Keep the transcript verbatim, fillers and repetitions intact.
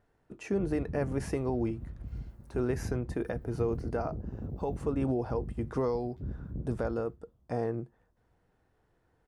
tunes in every single week to listen to episodes that hopefully will help you grow, develop, and